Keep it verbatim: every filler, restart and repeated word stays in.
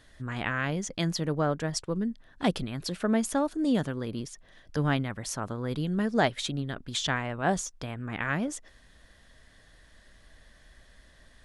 "My eyes," answered a well-dressed woman. "I can answer for myself and the other ladies. Though I never saw the lady in my life, she need not be shy of us, damn my eyes."